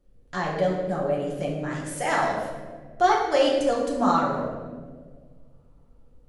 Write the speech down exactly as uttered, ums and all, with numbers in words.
I don't know anything myself, but wait till tomorrow.